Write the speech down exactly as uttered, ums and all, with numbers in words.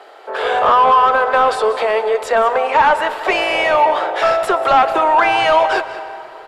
I wanna know, so can you tell me how's it feel to block the real?